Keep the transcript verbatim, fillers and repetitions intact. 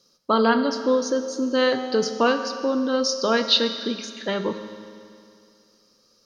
war Landesvorsitzende des Volksbundes Deutsche Kriegsgräber.